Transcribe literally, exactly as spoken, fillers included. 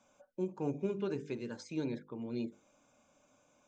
un conjunto de federaciones comunistas.